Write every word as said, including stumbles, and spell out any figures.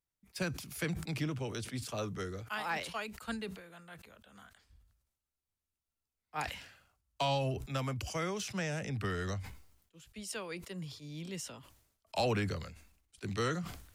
tage femten kilo på ved at spise tredive burger. Nej, jeg tror ikke kun det er burgeren, der har gjort det, nej. Nej. Og når man prøvesmager en burger... Du spiser jo ikke den hele, så. Og det gør man. Hvis det er en burger,